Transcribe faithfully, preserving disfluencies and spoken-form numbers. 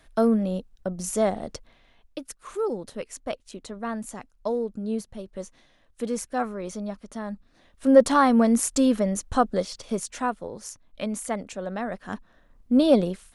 only absurd. It's cruel to expect you to ransack old newspapers for discoveries in Yucatan from the time when Stevens published his travels in Central America, nearly